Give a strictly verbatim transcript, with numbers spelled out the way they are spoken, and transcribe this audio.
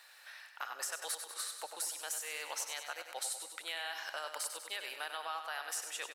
A my se pokusíme si vlastně tady postupně, postupně vyjmenovat a já myslím, že